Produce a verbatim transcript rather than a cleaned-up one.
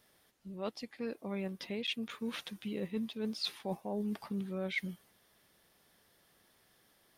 Vertical orientation proved to be a hindrance for home conversion.